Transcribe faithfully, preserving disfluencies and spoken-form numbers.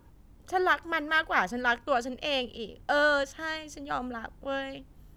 ฉันรักมันมากกว่าฉันรักตัวฉันเองอีกเออใช่ฉันยอมรับเว้ย